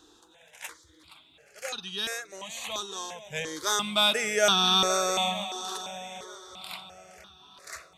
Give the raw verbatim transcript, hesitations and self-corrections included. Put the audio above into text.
دیگه ماشاءالله پیغمبریه